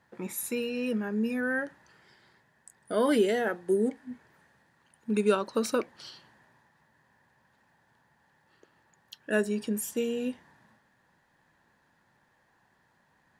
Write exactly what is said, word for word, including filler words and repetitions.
Let me see in my mirror. Oh yeah, boo. I'll give you all a close-up. As you can see,